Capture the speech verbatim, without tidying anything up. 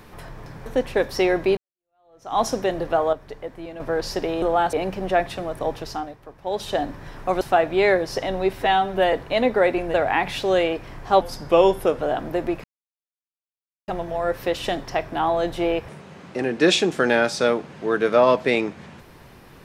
Lithotripsy, or B W L, has also been developed at the university the last in conjunction with ultrasonic propulsion over five years, and we found that integrating there actually helps both of them. They become a more efficient technology. In addition, for NASA, we're developing